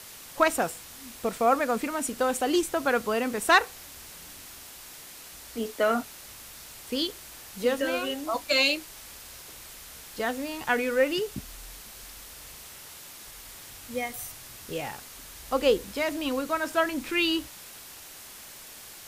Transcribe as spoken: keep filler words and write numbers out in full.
Juezas, por favor me confirman si todo está listo para poder empezar. Listo. ¿Sí? Jasmine. Ok. Jasmine, are you ready? Yes. Yeah. Okay, Jasmine, we're gonna start in three,